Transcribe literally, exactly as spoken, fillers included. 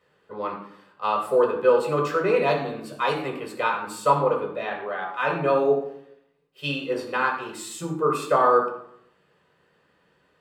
one uh, for the Bills. You know, Tremaine Edmunds, I think, has gotten somewhat of a bad rap. I know he is not a superstar